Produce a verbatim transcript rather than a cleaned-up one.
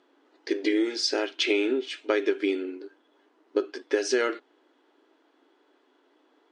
The dunes are changed by the wind, but the desert